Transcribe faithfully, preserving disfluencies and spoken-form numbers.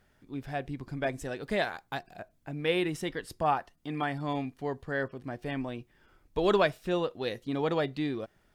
We've had people come back and say like, okay, I, I, I made a sacred spot in my home for prayer with my family, but what do I fill it with? You know, what do I do?